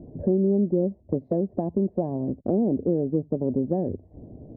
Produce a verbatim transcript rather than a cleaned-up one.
premium gifts to show-stopping flowers, and irresistible desserts.